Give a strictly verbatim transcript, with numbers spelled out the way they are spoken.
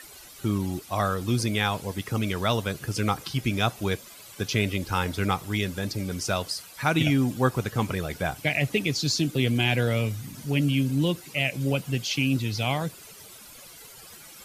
who are losing out or becoming irrelevant because they're not keeping up with the changing times. They're not reinventing themselves. How do yeah. you work with a company like that? I think it's just simply a matter of when you look at what the changes are,